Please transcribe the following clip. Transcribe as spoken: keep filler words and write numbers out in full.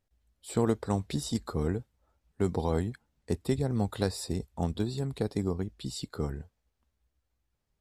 Sur le plan piscicole, le Breuil est également classé en deuxième catégorie piscicole.